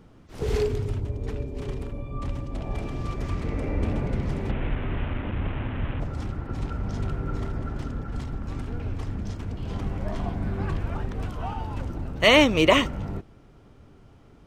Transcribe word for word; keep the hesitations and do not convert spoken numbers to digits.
Eh, mirad.